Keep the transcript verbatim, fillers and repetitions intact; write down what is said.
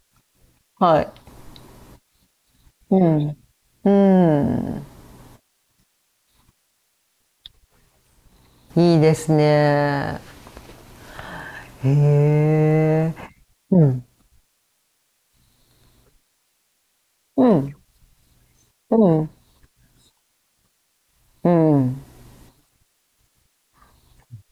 はい。うん。うん。いいですね。へえ。うん。うん。うん。うん。